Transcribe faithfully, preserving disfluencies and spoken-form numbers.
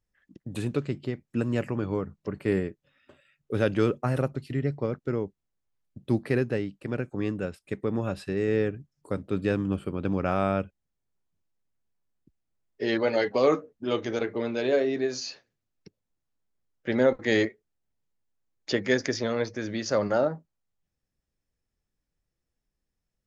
Yo siento que hay que planearlo mejor, porque, o sea, yo hace rato quiero ir a Ecuador, pero tú que eres de ahí, ¿qué me recomiendas? ¿Qué podemos hacer? ¿Cuántos días nos podemos demorar? Eh, bueno, a Ecuador lo que te recomendaría ir es, primero que cheques que si no necesites visa o nada.